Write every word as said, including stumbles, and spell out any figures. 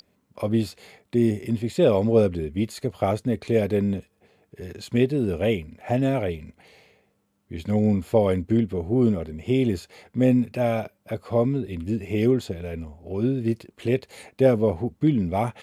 Og hvis det inficerede område er blevet hvidt, skal præsten erklære den øh, smittede ren. Han er ren. Hvis nogen får en byld på huden, og den heles, men der er kommet en hvid hævelse eller en rød-hvid plet, der hvor bylden var,